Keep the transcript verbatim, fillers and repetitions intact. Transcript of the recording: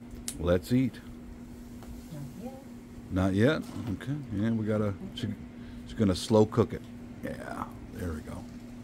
Let's eat. Not yet. Not yet? Okay. Yeah, we gotta, she, she's gonna slow cook it. Yeah, there we go.